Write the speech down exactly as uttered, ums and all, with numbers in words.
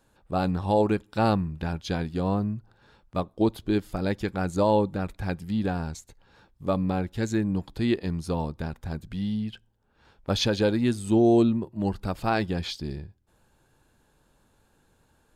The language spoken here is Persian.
و انهار غم در جریان و قطب فلک قضا در تدویر است و مرکز نقطه امضا در تدبیر و شجره ظلم مرتفع گشته